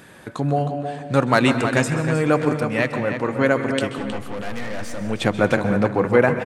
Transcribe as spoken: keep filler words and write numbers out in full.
Como normalito, casi no me doy la oportunidad de comer por fuera porque como foráneo gasta mucha plata comiendo por fuera.